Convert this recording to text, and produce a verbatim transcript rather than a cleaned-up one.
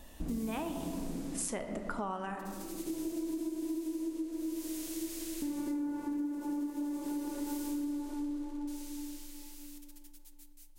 "Nay," said the caller.